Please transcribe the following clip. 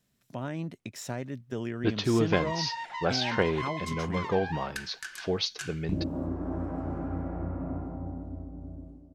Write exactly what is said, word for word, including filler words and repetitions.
Find excited delirium The two syndrome events, less and trade how and to no more treat it. gold mines, forced the Mint